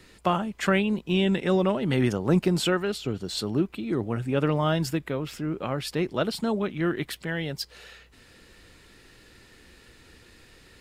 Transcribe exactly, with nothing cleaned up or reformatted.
by train in Illinois, maybe the Lincoln Service or the Saluki or one of the other lines that goes through our state. Let us know what your experience